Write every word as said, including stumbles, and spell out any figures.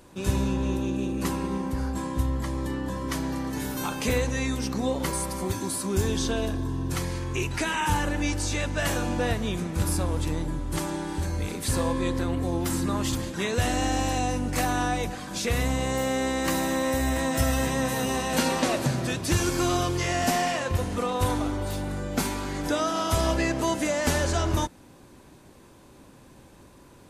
A kiedy już głos Twój usłyszę i karmić się będę nim co dzień, miej w sobie tę ufność, nie lękaj się. Ty tylko mnie poprowadź, Tobie powierzam.